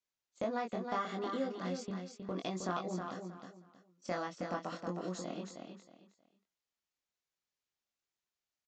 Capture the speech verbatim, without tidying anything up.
Sellaisen päähäni iltaisin, kun en saa unta. Sellaista tapahtuu usein.